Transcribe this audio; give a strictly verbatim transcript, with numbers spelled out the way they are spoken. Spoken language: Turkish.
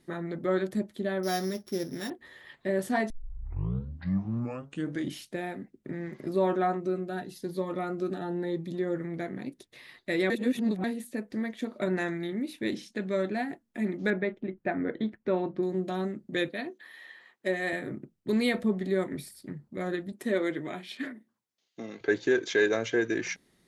Ben de böyle tepkiler vermek yerine e, sadece ya da işte m, zorlandığında işte zorlandığını anlayabiliyorum demek. E, ya böyle şunu da hissettirmek çok önemliymiş ve işte böyle hani bebeklikten böyle ilk doğduğundan beri e, bunu yapabiliyormuşsun. Böyle bir teori var. Hı, peki şeyden şey değişiyor.